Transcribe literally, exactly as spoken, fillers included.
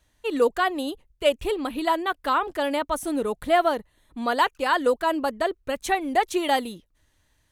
लोकांनी तेथील महिलांना काम करण्यापासून रोखल्यावर मला त्या लोकांबद्दल प्रचंड चीड आली.